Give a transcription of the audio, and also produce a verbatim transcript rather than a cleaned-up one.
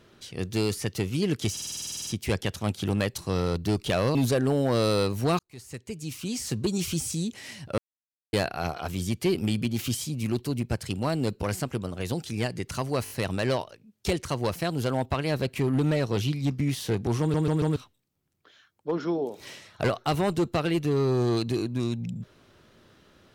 de cette ville qui est située à quatre-vingts kilomètres de Cahors. Nous allons euh, voir que cet édifice bénéficie euh, À, à visiter, mais il bénéficie du loto du patrimoine pour la simple et bonne raison qu'il y a des travaux à faire. Mais alors, quels travaux à faire? Nous allons en parler avec le maire Gilles Liébus. Bonjour, bonjour, bonjour. Bonjour. Alors, avant de parler de, de, de